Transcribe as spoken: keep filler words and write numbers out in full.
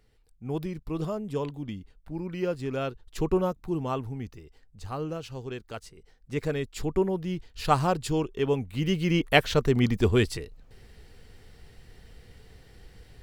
নদীর প্রধান জলগুলি পুরুলিয়া জেলার ছোটনাগপুর মালভূমিতে, ঝালদা শহরের কাছে, যেখানে ছোট নদী সাহারঝোর এবং গিরিগিরি একসাথে মিলিত হয়েছে।